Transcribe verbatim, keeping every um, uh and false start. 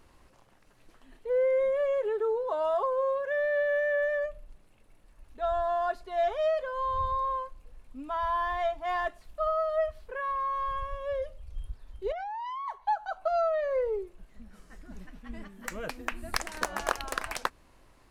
Da steht er, mein Herz voll frei. Juhu! Gut.